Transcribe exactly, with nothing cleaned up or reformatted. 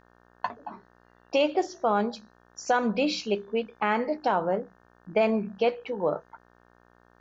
Take a sponge, some dish liquid and a towel, then get to work.